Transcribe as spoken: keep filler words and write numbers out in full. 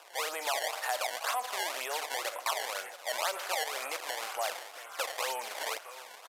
Oily Mall had uncomfortable wheels made of iron and unsettling nicknames like the Bone Boy.